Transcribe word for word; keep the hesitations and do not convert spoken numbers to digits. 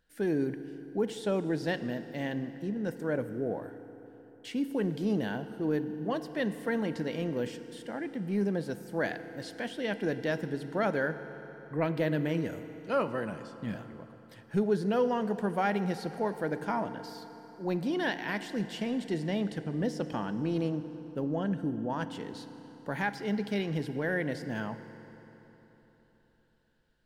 food, which sowed resentment and even the threat of war. Chief Wingina, who had once been friendly to the English, started to view them as a threat, especially after the death of his brother, Granganameo. Oh, very nice. Yeah, you're welcome. Who was no longer providing his support for the colonists. Wingina actually changed his name to Pumisapan, meaning the one who watches, perhaps indicating his wariness now